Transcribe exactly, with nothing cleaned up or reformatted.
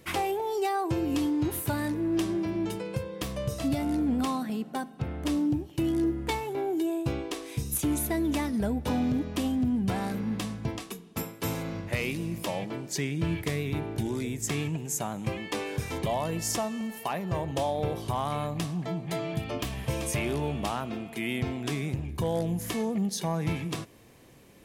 輕幽緣分，因愛不半緣冰夜，此生一路共經文。喜逢知己倍戰神，來生快樂無限。朝晚眷戀共歡聚。